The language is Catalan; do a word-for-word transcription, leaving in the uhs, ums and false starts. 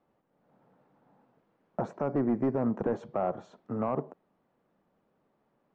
Està dividida en tres parts: nord,